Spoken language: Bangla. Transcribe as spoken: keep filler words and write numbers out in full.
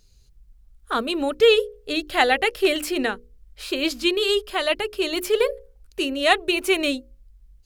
আমি মোটেই এই খেলাটা খেলছি না। শেষ যিনি এই খেলাটা খেলেছিলেন তিনি আর বেঁচে নেই।